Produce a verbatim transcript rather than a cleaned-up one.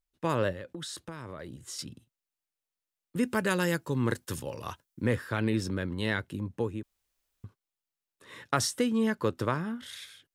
Palé, uspávající. Vypadala jako mrtvola, mechanismem nějakým pohybem. A stejně jako tvář